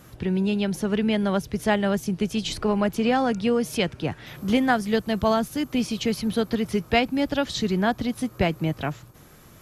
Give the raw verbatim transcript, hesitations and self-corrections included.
применением современного специального синтетического материала геосетки. Длина взлетной полосы тысяча семьсот тридцать пять метров, ширина тридцать пять метров.